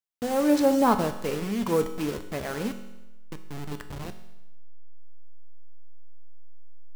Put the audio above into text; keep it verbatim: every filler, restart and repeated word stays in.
"There is another thing, good field fairy,"